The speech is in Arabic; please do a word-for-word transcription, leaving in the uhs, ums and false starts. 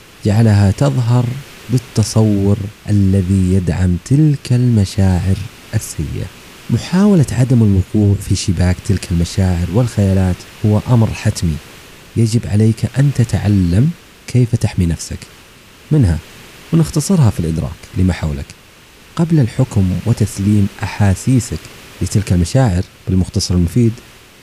جعلها تظهر بالتصور الذي يدعم تلك المشاعر السيئة. محاولة عدم الوقوع في شباك تلك المشاعر والخيالات هو أمر حتمي، يجب عليك أن تتعلم كيف تحمي نفسك منها ونختصرها في الإدراك لما حولك قبل الحكم وتسليم أحاسيسك لتلك المشاعر. بالمختصر المفيد